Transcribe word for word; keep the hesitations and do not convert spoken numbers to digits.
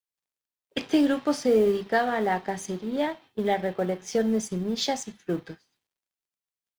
Este grupo se dedicaba a la cacería y la recolección de semillas y frutos.